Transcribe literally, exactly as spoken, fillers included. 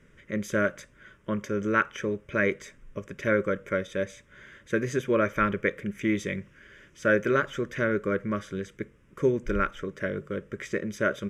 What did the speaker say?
insert onto the lateral plate of the pterygoid process. So this is what I found a bit confusing. So the lateral pterygoid muscle is called the lateral pterygoid because it inserts on